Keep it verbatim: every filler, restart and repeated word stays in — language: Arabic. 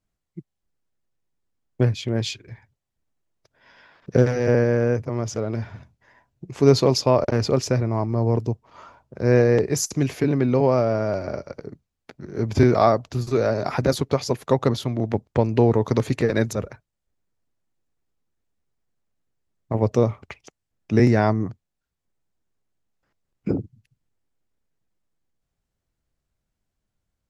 ماشي ماشي. آه طب مثلا، المفروض ده سؤال صع... آه، سؤال سهل نوعا ما برضه. آه اسم الفيلم اللي هو بت... ع- بت... أحداثه بتحصل في كوكب اسمه ب- بندورا وكده، فيه كائنات زرقاء. افاتار. ليه يا عم؟